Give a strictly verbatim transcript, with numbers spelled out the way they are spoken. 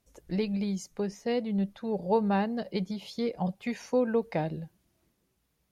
L'église possède une tour romane édifiée en tuffeau local.